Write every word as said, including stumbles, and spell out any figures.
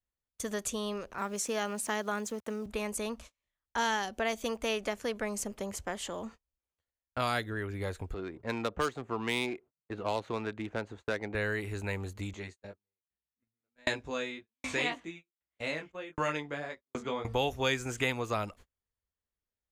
to the team, obviously on the sidelines with them dancing. Uh, but I think they definitely bring something special. Oh, I agree with you guys completely. And the person for me is also in the defensive secondary. His name is D J Stepney. The man played safety and played running back. Was going both ways in this game. Was on